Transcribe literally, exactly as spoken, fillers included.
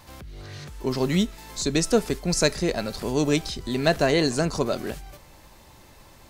Aujourd'hui, ce best-of est consacré à notre rubrique Les matériels increvables.